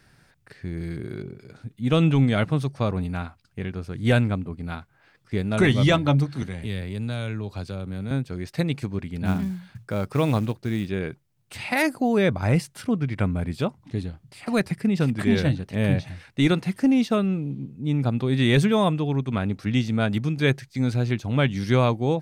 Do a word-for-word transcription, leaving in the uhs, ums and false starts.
그 이런 종류의 알폰소 쿠아론이나 예를 들어서 이안 감독이나 그 옛날로 그래 가면, 이안 감독도 그래. 예, 옛날로 가자면은 저기 스탠리 큐브릭이나 음. 그러니까 그런 감독들이 이제 최고의 마에스트로들이란 말이죠. 그죠. 최고의 테크니션들이에요. 테크니션이죠. 테크니션. 예. 근데 이런 테크니션인 감독, 이제 예술영화 감독으로도 많이 불리지만 이분들의 특징은 사실 정말 유려하고